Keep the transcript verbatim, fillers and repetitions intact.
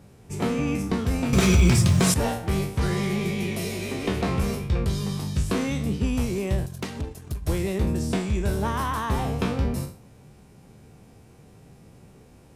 Please, please set me free. Sitting here, waiting to see the light.